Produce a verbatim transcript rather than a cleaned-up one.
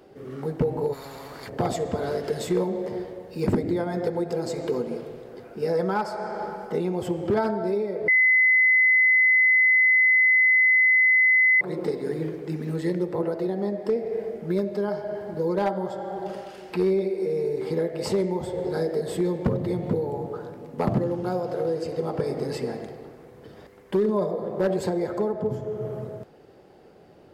Muy poco espacio para detención y efectivamente muy transitorio. Y además teníamos un plan de criterio, ir disminuyendo paulatinamente mientras logramos que eh, jerarquicemos la detención por tiempo más prolongado a través del sistema penitenciario. Tuvimos varios habeas corpus.